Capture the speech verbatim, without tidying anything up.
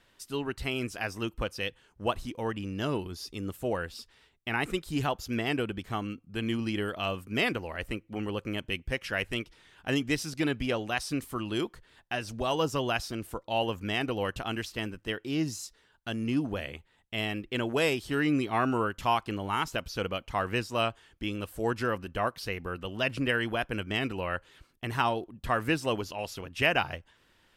still retains, as Luke puts it, what he already knows in the Force. And I think he helps Mando to become the new leader of Mandalore. I think when we're looking at big picture, I think I think this is going to be a lesson for Luke as well as a lesson for all of Mandalore to understand that there is a new way. And in a way, hearing the Armorer talk in the last episode about Tar Vizsla being the forger of the Darksaber, the legendary weapon of Mandalore, and how Tar Vizsla was also a Jedi,